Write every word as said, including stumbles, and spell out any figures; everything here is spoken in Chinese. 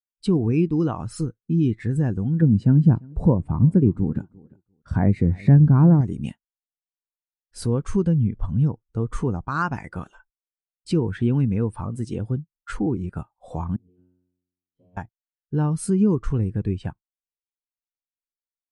就唯独老四一直在龙正乡下破房子里住着，还是山旮旯里面。所处的女朋友都处了八百个了，就是因为没有房子结婚，处一个黄。哎，老四又处了一个对象。